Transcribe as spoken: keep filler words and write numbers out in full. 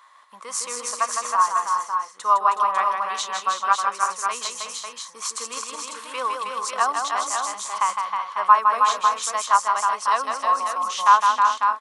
In this series of exercises, to awaken recognition of vibratory sensations, is to lead him to feel in his own chest and head the vibrations set up by his own voice in shouting.